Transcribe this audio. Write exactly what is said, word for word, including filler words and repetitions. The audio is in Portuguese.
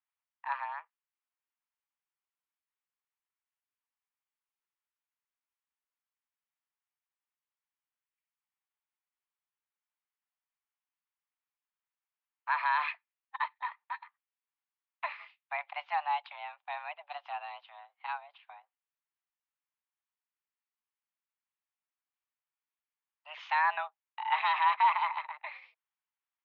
Aham. Aham. Foi impressionante mesmo, foi muito impressionante mesmo, realmente foi. Insano.